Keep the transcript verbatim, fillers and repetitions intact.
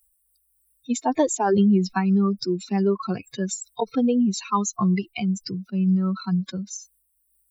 He started selling his vinyl to fellow collectors, opening his house on weekends to vinyl hunters.